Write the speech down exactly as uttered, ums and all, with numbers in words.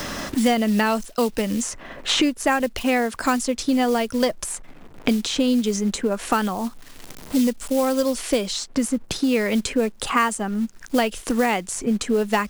Then a mouth opens, shoots out a pair of concertina-like lips, and changes into a funnel. And the poor little fish disappear into a chasm, like threads into a vacuum.